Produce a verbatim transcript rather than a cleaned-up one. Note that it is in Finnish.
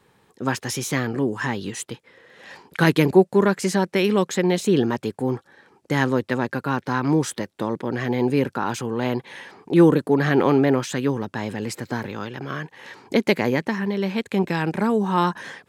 vastasi sään luu häijysti. Kaiken kukkuraksi saatte iloksenne silmätikun. Tehän voitte vaikka kaataa mustetolpon hänen virka-asulleen, juuri kun hän on menossa juhlapäivällistä tarjoilemaan. Ettekä jätä hänelle hetkenkään rauhaa,